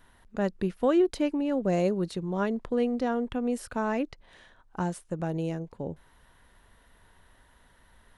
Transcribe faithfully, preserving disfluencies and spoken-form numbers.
But before you take me away, would you mind pulling down Tommy's kite? Asked the bunny uncle.